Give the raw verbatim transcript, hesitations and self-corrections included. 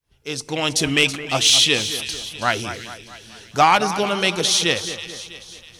is going to make a shift right here. God is going to make a shift.